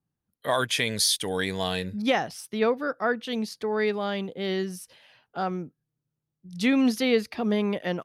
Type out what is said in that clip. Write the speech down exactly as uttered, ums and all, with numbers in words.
Arching storyline. Yes, the overarching storyline is, um, Doomsday is coming, and